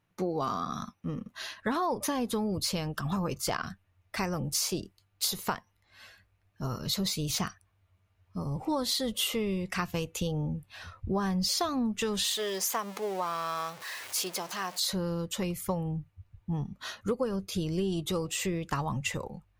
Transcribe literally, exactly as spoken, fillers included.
不啊，嗯，然后在中午前赶快回家，开冷气，吃饭，呃，休息一下，呃，或是去咖啡厅。晚上就是散步啊，骑脚踏车，吹风。嗯，如果有体力就去打网球，